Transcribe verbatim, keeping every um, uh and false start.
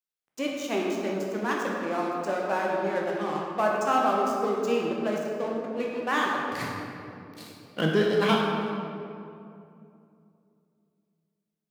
did change things dramatically after about a year and a half. By the time I was fourteen, the place had gone completely mad. And did, how,